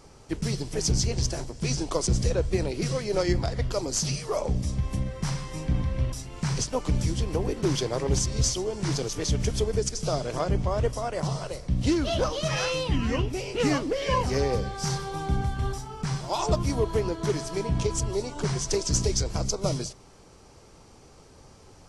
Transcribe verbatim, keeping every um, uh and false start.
You're breathing prisons here, it's time for reason, cause instead of being a hero, you know, you might become a zero. It's no confusion, no illusion. Out on the sea is so amusing. A special trip, so we best get started. Hardy, party, party, hardy. You know you, me, you, yes. All of you will bring the goodies, mini cakes and mini cookies, tasty steaks and hot salamis.